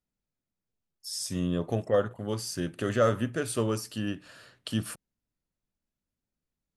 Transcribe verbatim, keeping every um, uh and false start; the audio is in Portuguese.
Sim, eu concordo com você, porque eu já vi pessoas que, que